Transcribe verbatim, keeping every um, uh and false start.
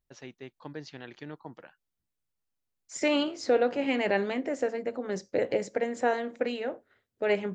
aceite convencional que uno compra. Sí, solo que generalmente ese aceite como es, pe- es prensado en frío, por ejemplo,